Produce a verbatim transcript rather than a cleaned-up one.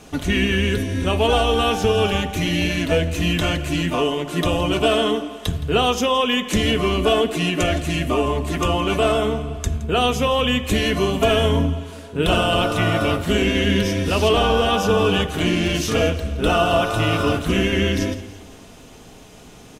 Cuve, la voilà la jolie cuve, cuve qui vend, qui vend le vin. La jolie cuve vin, cuve qui vend, qui vend le vin. La jolie cuve vin, la cuve cruche, la voilà la jolie cruche, la cuve cruche.